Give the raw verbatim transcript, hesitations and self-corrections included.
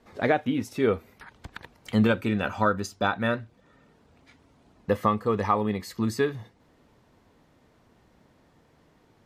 I got these too. Ended up getting that Harvest Batman, the Funko, the Halloween exclusive.